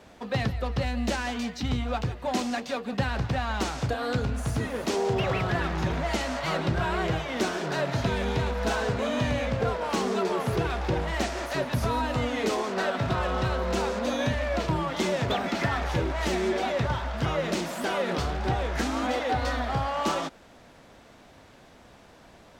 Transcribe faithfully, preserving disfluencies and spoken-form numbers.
ベストテンだいいちいはこんな曲だった。ダンスフロアに華やかな光、僕を包むようなハーモニー、麦ばかけ散ら神様がくれた。